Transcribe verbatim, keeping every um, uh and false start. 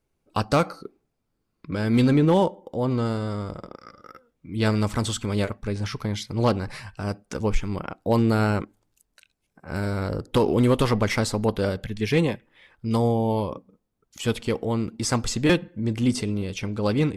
А так, Минамино, он... Я на французский манер произношу, конечно. Ну ладно, в общем, он... То, у него тоже большая свобода передвижения, но все-таки он и сам по себе медлительнее, чем Головин,